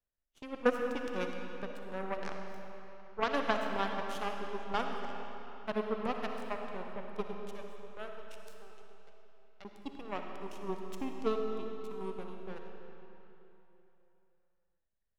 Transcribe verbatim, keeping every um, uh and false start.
She would listen to Kate, but to no one else. One of us might have shouted his lungs out, but it would not have stopped her from giving chase further to children, and keeping on till she was too dead beat to move any further.